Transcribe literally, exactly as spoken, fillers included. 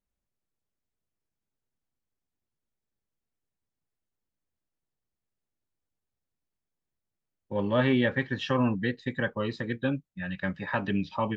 والله هي فكرة الشغل من البيت فكرة كويسة جدا. يعني كان في حد من أصحابي